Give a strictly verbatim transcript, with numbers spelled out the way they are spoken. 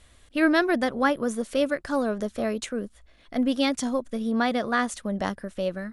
He remembered that white was the favorite color of the Fairy Truth, and began to hope that he might at last win back her favor.